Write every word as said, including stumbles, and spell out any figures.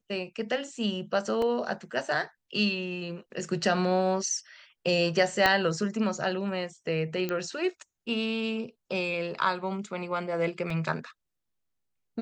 Este, ¿qué tal si paso a tu casa y escuchamos eh, ya sea los últimos álbumes de Taylor Swift y el álbum veintiuno de Adele que me encanta?